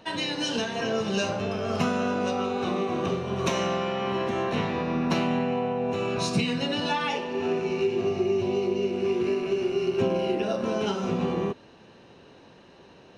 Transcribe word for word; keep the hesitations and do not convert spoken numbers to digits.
In the light of love, still in the light of love.